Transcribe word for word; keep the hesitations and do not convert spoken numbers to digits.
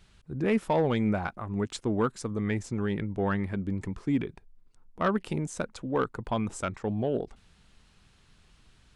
The day following that on which the works of the masonry and boring had been completed, Barbicane set to work upon the central mold.